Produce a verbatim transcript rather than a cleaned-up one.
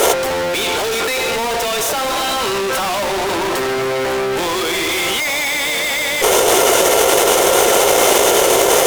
別去的我在心頭，回憶。